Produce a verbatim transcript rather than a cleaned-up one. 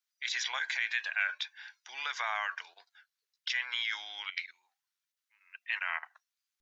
It is located at Boulevardul Geniuliu, N R.